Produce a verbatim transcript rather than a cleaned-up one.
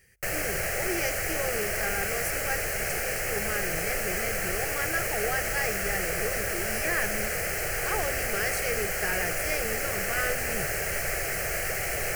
ó yẹ kí o rìn tààrà lọ síwájú títí pé kí o máa rìn lẹ́gbẹ̀lẹ́gbẹ̀. Ọmọ alákàn wá dá ìyá rẹ̀ lóhùn pé ìyá mi, báwo ni màá ṣe rìn tààrà tí ẹ̀yin náà bá ń rìn?